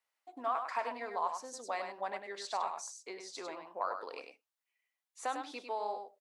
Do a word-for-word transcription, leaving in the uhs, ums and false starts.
not cutting your losses when one of your stocks is doing horribly. Some people